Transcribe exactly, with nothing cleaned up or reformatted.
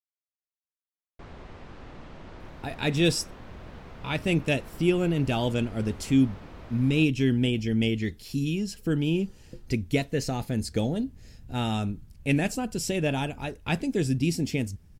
I, I just, I think that Thielen and Dalvin are the two major, major, major keys for me to get this offense going. Um, and that's not to say that I, I, I think there's a decent chance